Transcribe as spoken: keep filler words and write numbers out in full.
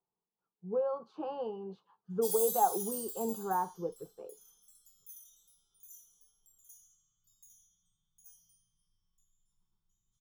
will change the way that we interact with the space.